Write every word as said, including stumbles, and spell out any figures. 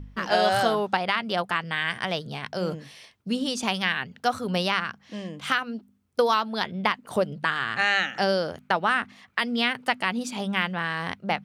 เออคือไปด้านเดียวกันนะอะไรเงี้ยเออวิธีใช้งานก็คือไม่ยากทำตัวเหมือนดัดขนตาเออแต่ว่าอันเนี้ยจากการที่ใช้งานมาแบบ